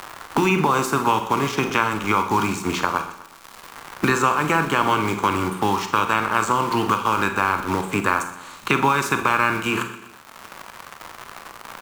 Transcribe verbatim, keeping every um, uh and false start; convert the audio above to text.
گویی باعث واکنش جنگ یا گریز می شود. لذا اگر گمان می کنیم فحش دادن از آن رو به حال درد مفید است که باعث برانگیخت